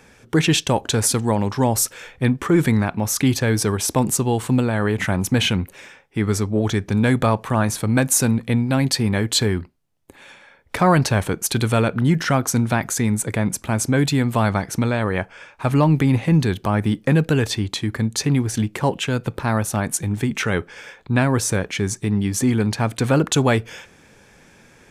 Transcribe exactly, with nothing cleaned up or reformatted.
British doctor Sir Ronald Ross in proving that mosquitoes are responsible for malaria transmission. He was awarded the Nobel Prize for Medicine in nineteen oh two. Current efforts to develop new drugs and vaccines against Plasmodium vivax malaria have long been hindered by the inability to continuously culture the parasites in vitro. Now researchers in New Zealand have developed a way